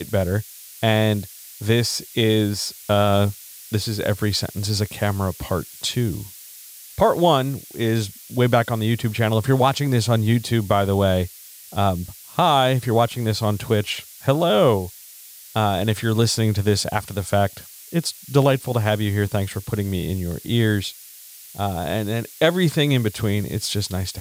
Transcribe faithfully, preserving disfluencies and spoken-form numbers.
better. And this is uh, this is Every Sentence is a Camera Part Two. Part One is way back on the YouTube channel. If you're watching this on YouTube, by the way, um, hi. If you're watching this on Twitch, hello. Uh, and if you're listening to this after the fact, it's delightful to have you here. Thanks for putting me in your ears. Uh, and, and everything in between. It's just nice to